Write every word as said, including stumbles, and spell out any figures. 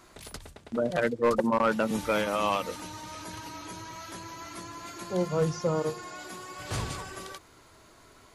Headshot मार ढंग का यार। ओ भाई साहब